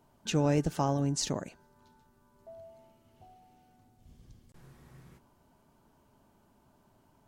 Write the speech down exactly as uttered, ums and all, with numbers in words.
Enjoy the following story.